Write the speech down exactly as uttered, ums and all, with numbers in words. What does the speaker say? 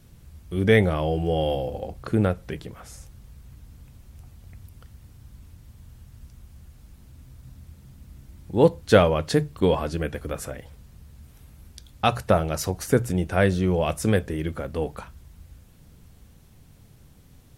腕が重くなってきます。ウォッチャーはチェックを始めてください。アクターが側接に体重を集めているかどうか。